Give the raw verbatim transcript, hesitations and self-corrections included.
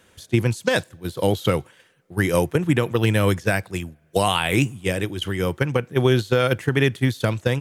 Stephen Smith was also reopened. We don't really know exactly why yet it was reopened, but it was uh, attributed to something